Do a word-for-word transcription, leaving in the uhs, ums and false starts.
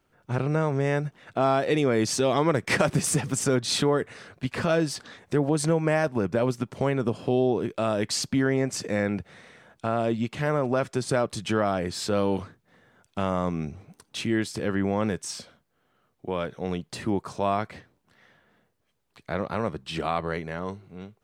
I don't know, man. Uh, anyway, so I'm going to cut this episode short because there was no Mad Lib. That was the point of the whole uh, experience, and uh, you kind of left us out to dry. So um, cheers to everyone. It's, what, only two o'clock? I don't I don't have a job right now. Mm.